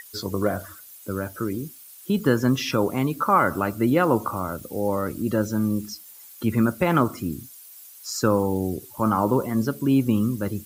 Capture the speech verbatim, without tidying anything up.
so the ref, the referee, he doesn't show any card, like the yellow card, or he doesn't give him a penalty. So Ronaldo ends up leaving, but he